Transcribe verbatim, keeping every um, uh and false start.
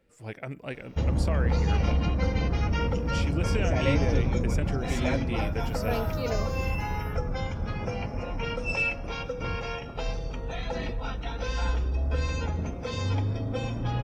Like I'm like I'm, I'm sorry here. She listed on eBay. They sent her a C D that just said.